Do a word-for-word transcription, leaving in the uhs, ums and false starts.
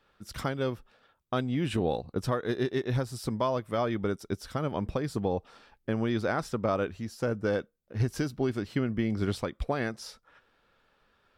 it's kind of unusual. It's hard. It, it has a symbolic value, but it's it's kind of unplaceable. And when he was asked about it, he said that it's his belief that human beings are just like plants,